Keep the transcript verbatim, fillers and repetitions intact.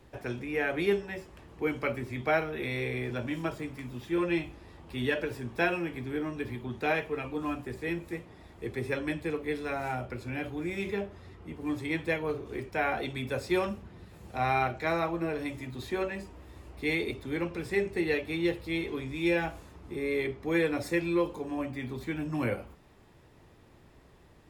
Hasta el día viernes pueden participar eh, las mismas instituciones que ya presentaron y que tuvieron dificultades con algunos antecedentes, especialmente lo que es la personalidad jurídica, y por consiguiente hago esta invitación a cada una de las instituciones que estuvieron presentes y a aquellas que hoy día eh, pueden hacerlo como instituciones nuevas.